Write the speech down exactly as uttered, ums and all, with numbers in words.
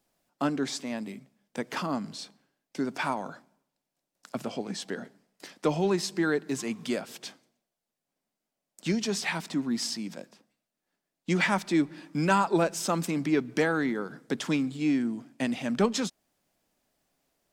understanding that comes through the power of the Holy Spirit. The Holy Spirit is a gift. You just have to receive it. You have to not let something be a barrier between you and him. Don't just